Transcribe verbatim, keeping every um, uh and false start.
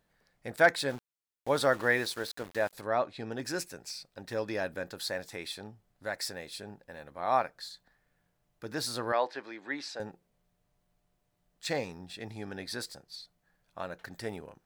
Infection was our greatest risk of death throughout human existence until the advent of sanitation, vaccination, and antibiotics. But this is a relatively recent change in human existence on a continuum.